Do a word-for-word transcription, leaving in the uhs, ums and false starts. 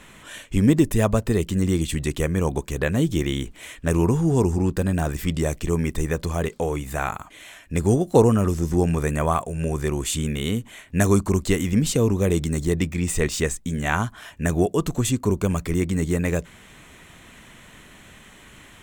Humidity yambatĩra ikinyirie gĩcunjĩ kĩa mĩrongo kenda na igĩrĩ, naruo rũhuho rũhurutane na thibidi ya kilomita ithatũ harĩ o ithaa. Nĩguo gũkorwo na rũthuthuo mũthenya wa ũmũthĩ rũcinĩ, na gũikũrũkia ithimi cia ũrugarĩ nginyagia degree Celsius inya, naguo ũtukũ cikũrũke makĩria nginyagia negative